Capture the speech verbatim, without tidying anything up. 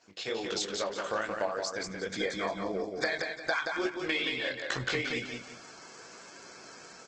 killed as a result of coronavirus than the Vietnam War, then that would mean completely